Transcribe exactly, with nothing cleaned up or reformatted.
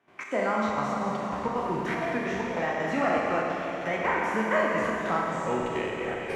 Excellente chanson, on ne peut pas autant, je peux jouer à la radio à l'école. D'ailleurs, tu devrais aller sur trente. OK.